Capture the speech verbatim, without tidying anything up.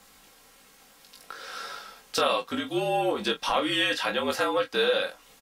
자, 그리고 이제 바위의 잔형을 사용할 때